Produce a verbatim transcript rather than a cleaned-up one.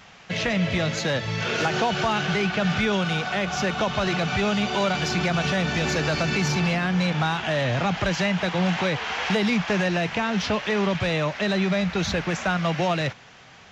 Champions, la Coppa dei Campioni, ex Coppa dei Campioni, ora si chiama Champions da tantissimi anni, ma eh, rappresenta comunque l'elite del calcio europeo, e la Juventus quest'anno vuole